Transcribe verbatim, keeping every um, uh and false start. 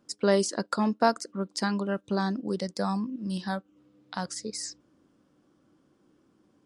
It displays a compact rectangular plan with a dome mihrab axis.